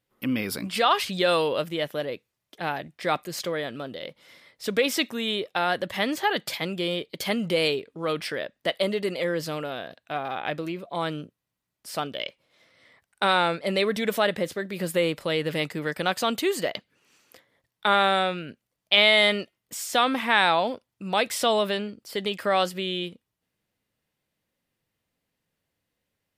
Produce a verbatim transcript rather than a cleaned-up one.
Amazing. Josh Yeo of The Athletic uh, dropped this story on Monday. So basically, uh, the Pens had a ten-day road trip that ended in Arizona, uh, I believe, on Sunday. Um, and they were due to fly to Pittsburgh because they play the Vancouver Canucks on Tuesday. Um, and somehow, Mike Sullivan, Sidney Crosby,